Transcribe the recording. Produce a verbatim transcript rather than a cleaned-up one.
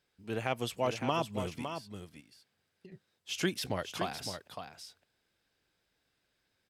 Would have us watch, have mob, us watch movies. mob movies. Street Smart Street class. Smart class.